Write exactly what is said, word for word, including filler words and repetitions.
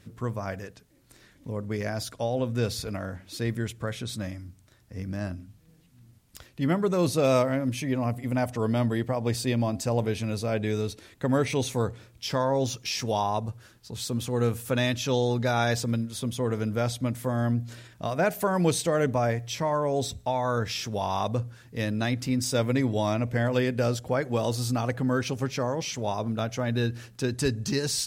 provide it. Lord, we ask all of this in our Savior's precious name. Amen. Do you remember those, uh, I'm sure you don't have, even have to remember, you probably see them on television as I do, those commercials for Charles Schwab, so some sort of financial guy, some some sort of investment firm. Uh, that firm was started by Charles R. Schwab in nineteen seventy-one. Apparently it does quite well. This is not a commercial for Charles Schwab. I'm not trying to, to, to diss